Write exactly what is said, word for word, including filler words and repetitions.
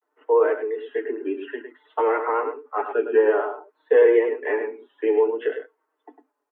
for administrative districts Samarkand, Assaghira, Serian and Srimuncha.